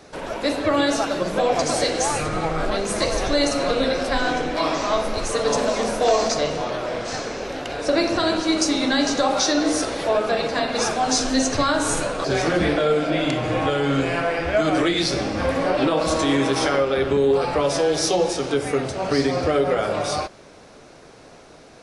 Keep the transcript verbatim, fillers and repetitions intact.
Fifth prize, number forty-six. And in sixth place with the winning card of exhibitor number forty. So a big thank you to United Auctions for very kindly sponsoring this class. There's really no need, no good reason not to use a Charolais bull across all sorts of different breeding programs.